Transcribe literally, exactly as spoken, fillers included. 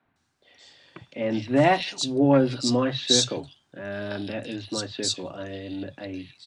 And that was my circle. Um, that is my circle. I'm a